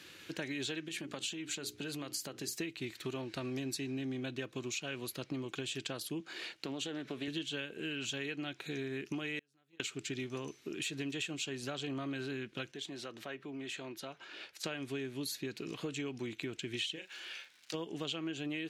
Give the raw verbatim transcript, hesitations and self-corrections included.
Tak, jeżeli byśmy patrzyli przez pryzmat statystyki, którą tam między innymi media poruszały w ostatnim okresie czasu, to możemy powiedzieć, że, że jednak moje jest na wierzchu, czyli bo siedemdziesiąt sześć zdarzeń mamy praktycznie za dwa i pół miesiąca w całym województwie, to chodzi o Bójki oczywiście, to uważamy, że nie jest